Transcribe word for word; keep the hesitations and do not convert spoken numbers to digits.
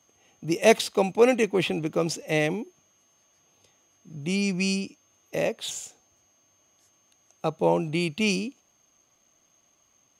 the x component equation becomes m dvx upon dt